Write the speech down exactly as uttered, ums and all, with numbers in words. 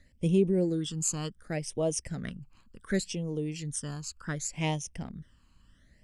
The Hebrew illusion said Christ was coming. The Christian illusion says Christ has come.